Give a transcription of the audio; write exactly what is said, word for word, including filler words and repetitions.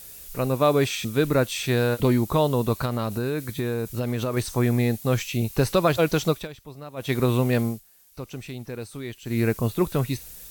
Planowałeś wybrać się do Yukonu, do Kanady, gdzie zamierzałeś swoje umiejętności testować, ale też no, chciałeś poznawać, jak rozumiem, to czym się interesujesz, czyli rekonstrukcją historii.